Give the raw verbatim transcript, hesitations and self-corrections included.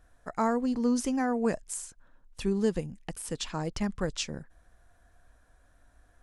Or are we losing our wits through living at such high temperature?